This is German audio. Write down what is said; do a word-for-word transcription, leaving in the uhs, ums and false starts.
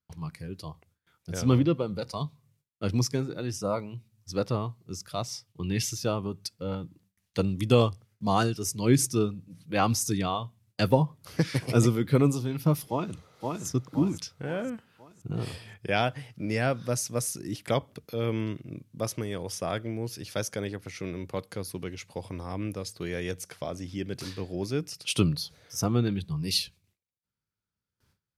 Auch mal kälter. Jetzt ja. sind wir wieder beim Wetter. Ich muss ganz ehrlich sagen, das Wetter ist krass. Und nächstes Jahr wird äh, dann wieder mal das neueste, wärmste Jahr ever. Also wir können uns auf jeden Fall freuen. freuen. Es wird gut. Ja, ja, ja was, was ich glaube, ähm, was man ja auch sagen muss, ich weiß gar nicht, ob wir schon im Podcast darüber gesprochen haben, dass du ja jetzt quasi hier mit im Büro sitzt. Stimmt, das haben wir nämlich noch nicht.